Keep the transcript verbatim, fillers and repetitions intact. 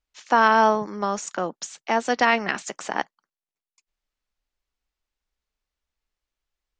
ophthalmoscopes as a diagnostic set.